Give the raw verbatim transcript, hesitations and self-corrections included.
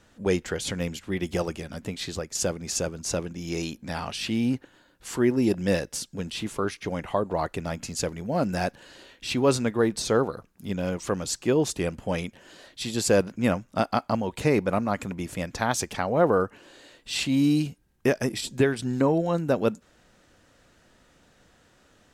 waitress. Her name's Rita Gilligan. I think she's like seventy-seven, seventy-eight now. She freely admits when she first joined Hard Rock in nineteen seventy-one that she wasn't a great server. You know, from a skill standpoint, she just said, you know, I- I'm okay, but I'm not going to be fantastic. However, she there's no one that would